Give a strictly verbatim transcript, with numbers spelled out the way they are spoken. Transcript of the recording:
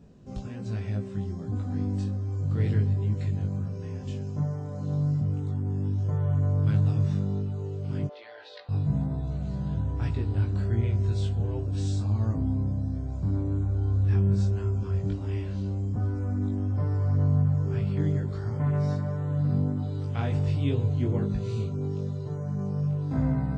The plans I have for you are great, greater than you can ever imagine. My love, my dearest love, I did not create this world of sorrow. That was not my plan. I hear your cries. I feel your pain.